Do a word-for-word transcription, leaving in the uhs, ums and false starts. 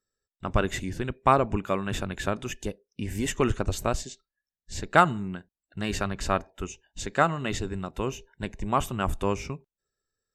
να παρεξηγηθώ, είναι πάρα πολύ καλό να είσαι ανεξάρτητος και οι δύσκολες καταστάσεις σε κάνουν να είσαι ανεξάρτητος, σε κάνουν να είσαι δυνατός, να εκτιμάς τον εαυτό σου